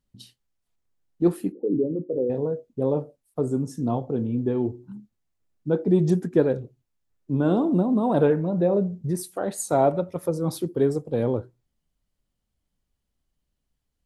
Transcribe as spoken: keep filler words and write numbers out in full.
E eu fico olhando para ela e ela fazendo sinal para mim, daí eu não acredito que era ela. Não, não, não, era a irmã dela disfarçada para fazer uma surpresa para ela.